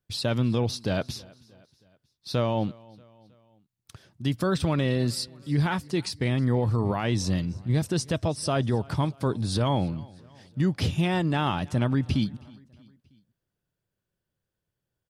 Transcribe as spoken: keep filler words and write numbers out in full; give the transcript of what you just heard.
seven little steps. So the first one is you have to expand your horizon. You have to step outside your comfort zone. You cannot, and I repeat,